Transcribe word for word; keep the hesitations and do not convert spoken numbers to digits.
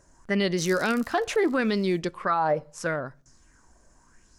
Then it is your own countrywomen you decry, sir.